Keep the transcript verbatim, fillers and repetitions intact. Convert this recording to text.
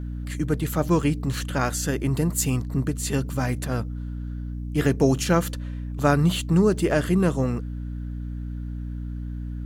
über die Favoritenstraße in den zehnten Bezirk weiter. Ihre Botschaft war nicht nur die Erinnerung